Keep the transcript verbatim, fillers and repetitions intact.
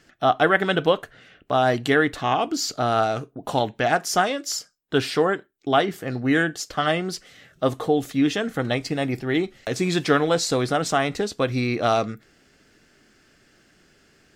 Uh, I recommend a book by Gary Taubes uh, called Bad Science, The Short Life and Weird Times of Cold Fusion from nineteen ninety-three. I think he's a journalist, so he's not a scientist, but he... Um,